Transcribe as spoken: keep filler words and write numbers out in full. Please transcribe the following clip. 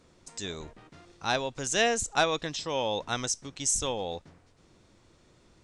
do. I will possess, I will control, I'm a spooky soul.